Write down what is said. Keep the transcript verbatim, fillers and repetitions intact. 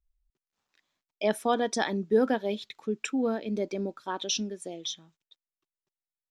Er forderte ein Bürgerrecht Kultur in der demokratischen Gesellschaft.